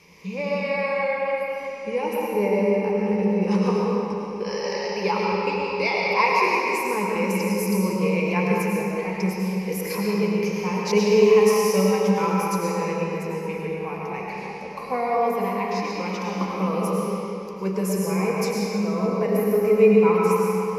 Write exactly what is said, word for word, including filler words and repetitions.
Here, yesterday, I don't know if yeah, it, actually, this is my best small year. Yeah, this is a practice. It's coming in clutch. It has so much bounce to it that I think is my favorite part. Like the curls, and I actually brushed out the curls with this wide tooth curl, but it's still giving bounce.